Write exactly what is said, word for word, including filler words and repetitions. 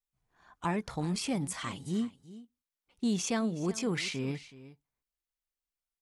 儿童炫彩衣，异乡无旧时。